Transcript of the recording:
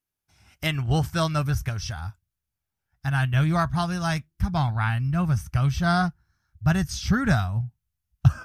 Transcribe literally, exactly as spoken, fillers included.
in Wolfville, Nova Scotia. And I know you are probably like, come on, Ryan, Nova Scotia? But it's Trudeau.